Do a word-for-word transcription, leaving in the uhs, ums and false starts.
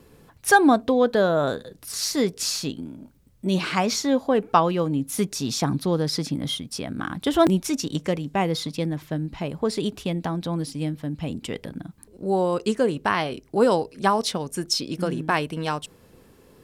这么多的事情，你还是会保有你自己想做的事情的时间吗？就说你自己一个礼拜的时间的分配，或是一天当中的时间分配，你觉得呢？我一个礼拜，我有要求自己一个礼拜一定要